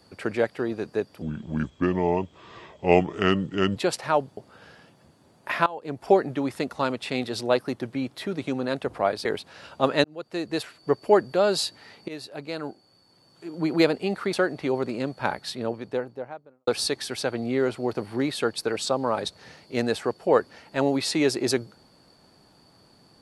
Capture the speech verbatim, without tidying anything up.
trajectory that, that we, we've been on. Um, and, and just how, how important do we think climate change is likely to be to the human enterprise? Um, and what the, this report does is, again, we, we have an increased certainty over the impacts. You know, there, there have been another six or seven years worth of research that are summarized in this report. And what we see is, is a